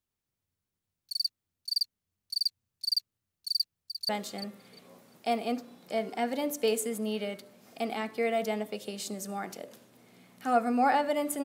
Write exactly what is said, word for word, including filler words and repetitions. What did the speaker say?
Prevention and, in, and evidence base is needed and accurate identification is warranted. However, more evidence in